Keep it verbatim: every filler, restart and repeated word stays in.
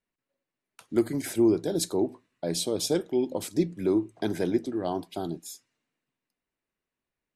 Looking through the telescope, I saw a circle of deep blue and the little round planets.